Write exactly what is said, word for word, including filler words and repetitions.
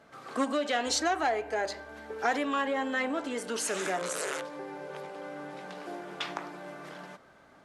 Գուգո ջան, ինչ լավ ա եկար։ Արի Մարիաննայի մոտ ես դուրս եմ գալիս։